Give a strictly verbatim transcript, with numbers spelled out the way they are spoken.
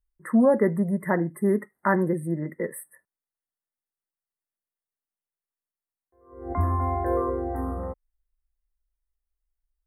Kultur der Digitalität angesiedelt ist.